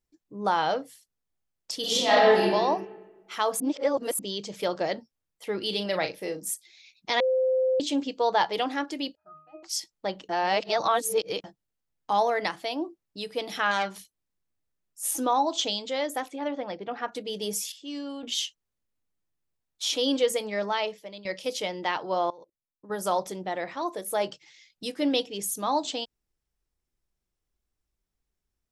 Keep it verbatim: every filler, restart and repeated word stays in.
love, teaching other people how it must be to feel good through eating the right foods. And I'm teaching people that they don't have to be perfect, like uh, honestly, all or nothing. You can have small changes. That's the other thing. Like, they don't have to be these huge changes in your life and in your kitchen that will result in better health. It's like you can make these small changes